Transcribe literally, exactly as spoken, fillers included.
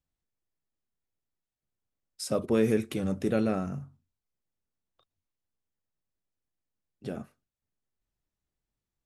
Sapo es el que uno tira la... Ya.